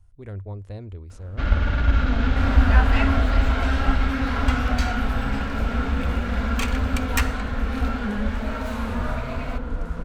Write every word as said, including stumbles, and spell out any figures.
We don't want them, do we, Sarah?